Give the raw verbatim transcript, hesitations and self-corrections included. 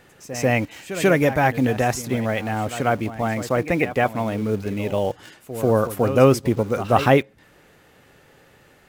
saying, should I get back into Destiny right now? Should I be playing? So I think it definitely moved the needle for, for those people. The, the hype